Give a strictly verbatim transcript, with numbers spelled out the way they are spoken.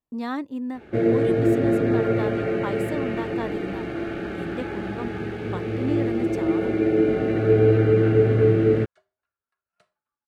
ഞാൻ ഇന്ന് ഒരു ബിസിനസ്സും നടത്താതെ പൈസ ഉണ്ടാക്കാതിരുന്നാൽ എന്റെ കുടുംബം പട്ടിണി കിടന്ന് ചാവും.